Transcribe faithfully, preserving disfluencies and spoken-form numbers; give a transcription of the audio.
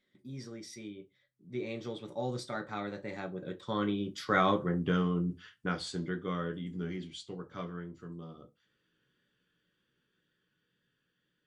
Easily see the Angels with all the star power that they have with Ohtani, Trout, Rendon, now Syndergaard, even though he's still recovering from uh,